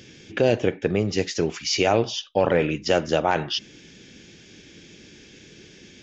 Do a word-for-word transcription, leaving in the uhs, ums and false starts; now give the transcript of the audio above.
que a tractaments extraoficials o realitzats abans.